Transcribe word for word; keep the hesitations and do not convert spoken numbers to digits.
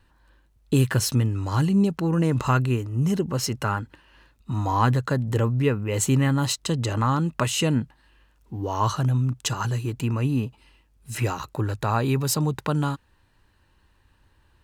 एकस्मिन् मालिन्यपूर्णे भागे निर्वसितान् मादकद्रव्यव्यसनिनश्च जनान् पश्यन् वाहनं चालयति मयि व्याकुलता एव समुत्पन्ना।